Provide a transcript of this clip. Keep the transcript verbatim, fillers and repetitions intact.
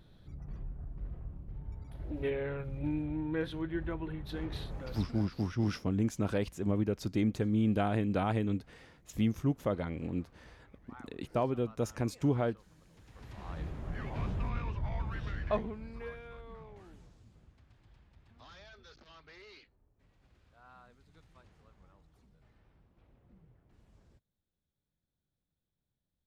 Yeah, mess with your double heat sinks. Wusch, wusch, wusch, wusch, von links nach rechts, immer wieder zu dem Termin, dahin, dahin und es ist wie im Flug vergangen. Und ich glaube, das, das kannst du halt... Oh no! I am the zombie! Ah, it was a good fight until everyone else was dead.